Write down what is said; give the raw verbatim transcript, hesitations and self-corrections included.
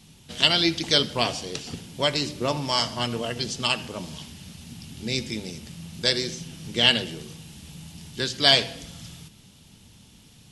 analytical process, what is Brahma and what is not Brahma. Niti niti. That is Jnana Yoga. Just like